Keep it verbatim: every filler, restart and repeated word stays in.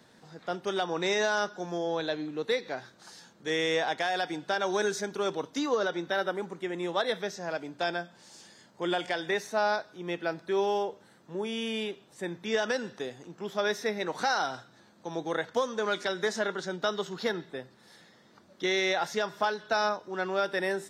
tanto en La Moneda como en la biblioteca de acá de La Pintana o en el centro deportivo de La Pintana también, porque he venido varias veces a La Pintana con la alcaldesa y me planteó muy sentidamente, incluso a veces enojada, como corresponde a una alcaldesa representando a su gente, que hacían falta una nueva tenencia